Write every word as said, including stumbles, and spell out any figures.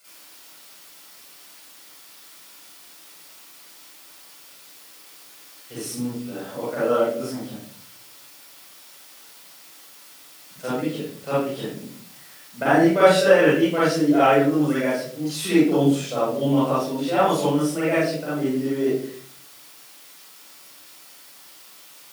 Kesinlikle. O kadar haklısın ki. Tabii ki. Tabii ki. Ben ilk başta evet ilk başta ayrıldığımızda gerçekten sürekli onu suçladım. Onun hatası olduğu şey ama sonrasında gerçekten belirli bir